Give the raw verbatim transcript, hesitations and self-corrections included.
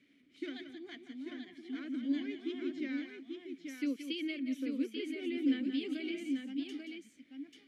Отбой, Кипичак. Все, все энергию свою выплеснули, набегались, набегались.